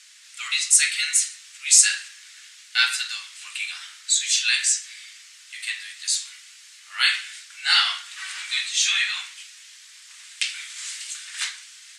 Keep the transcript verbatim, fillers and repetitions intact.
thirty seconds, reset. After the working on switch legs, you can do it this one. Alright? Now, I'm going to show you